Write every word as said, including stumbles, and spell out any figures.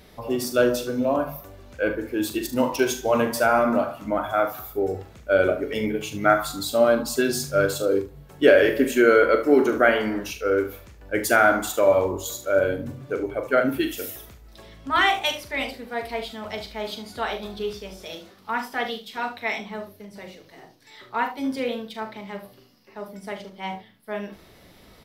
piece later in life, uh, because it's not just one exam like you might have for uh, like your English and maths and sciences. Uh, so yeah, it gives you a, a broader range of exam styles um, that will help you out in the future. My experience with vocational education started in G C S E. I studied childcare and health and social care. I've been doing childcare and health, health and social care from